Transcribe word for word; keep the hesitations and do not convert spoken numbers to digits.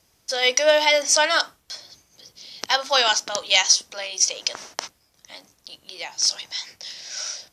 So go ahead and sign up. And before you ask about, yes, Blade's taken. And yeah, sorry man.